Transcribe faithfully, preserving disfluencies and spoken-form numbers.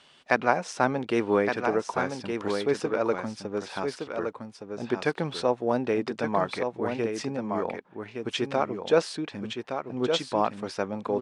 At last Simon gave way to the request and persuasive eloquence of his housekeeper, and betook himself one day to the market where he had seen a mule, which he thought would just suit him, and which he bought for seven gold